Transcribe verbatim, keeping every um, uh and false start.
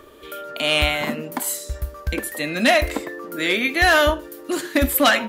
and extend the neck. There you go. It's like